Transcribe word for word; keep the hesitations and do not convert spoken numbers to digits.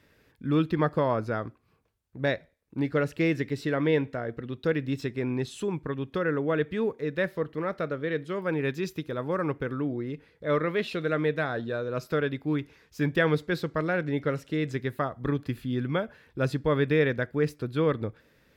L'ultima cosa, beh, Nicolas Cage che si lamenta ai produttori, dice che nessun produttore lo vuole più ed è fortunato ad avere giovani registi che lavorano per lui. È un rovescio della medaglia della storia di cui sentiamo spesso parlare di Nicolas Cage che fa brutti film. La si può vedere da questo giorno